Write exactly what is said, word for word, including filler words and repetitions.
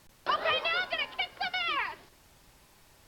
Okay, now I'm gonna kick some ass!